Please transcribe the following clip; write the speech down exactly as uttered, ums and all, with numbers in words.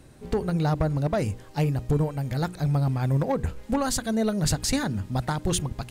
To ng laban mga bay ay napuno ng galak ang mga manonood mula sa kanilang nasaksihan matapos magpakita